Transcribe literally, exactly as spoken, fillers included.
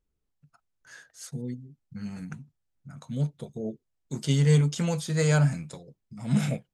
そういう、うん。なんかもっとこう、受け入れる気持ちでやらへんと、なんも